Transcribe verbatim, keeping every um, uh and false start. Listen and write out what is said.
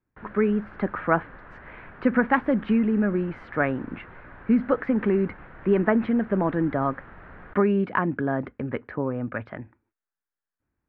Breathes to Crufts, to Professor Julie Marie Strange, whose books include The Invention of the Modern Dog, Breed and Blood in Victorian Britain.